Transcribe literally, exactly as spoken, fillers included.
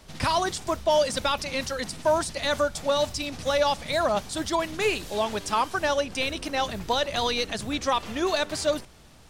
College football is about to enter its first ever twelve-team playoff era, so join me, along with Tom Fornelli, Danny Cannell, and Bud Elliott as we drop new episodes